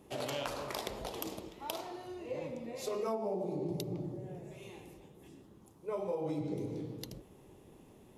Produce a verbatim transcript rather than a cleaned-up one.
Amen. So no more weeping. No more weeping.